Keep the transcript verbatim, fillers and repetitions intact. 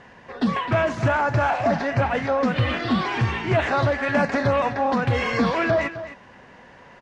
بس هذا حجب عيوني يا خلق لا تلوموني.